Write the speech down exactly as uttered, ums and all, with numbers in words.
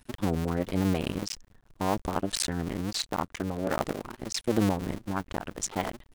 homeward in a maze, all thought of sermons, doctrinal or otherwise, for the moment knocked out of his head.